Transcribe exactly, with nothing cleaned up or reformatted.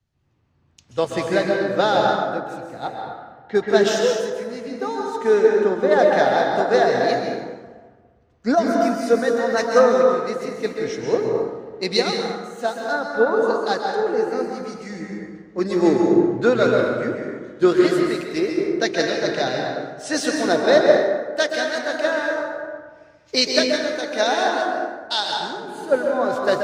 Dans ces claviers va de Psika, que Pachut, c'est une évidence que Tové Akal, Tové Ahir, lorsqu'ils se mettent en accord et qu'ils décident quelque chose, eh bien, ça impose à tous les individus, au niveau de l'individu, de respecter Takanat Akal. C'est ce qu'on appelle Takanat Akal. Et Takanat Akal a non seulement un statut